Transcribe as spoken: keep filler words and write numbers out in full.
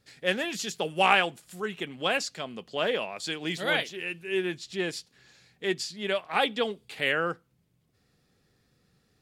And then it's just the wild freaking West come the playoffs. At least right. when it, it, it's just, it's, you know, I don't care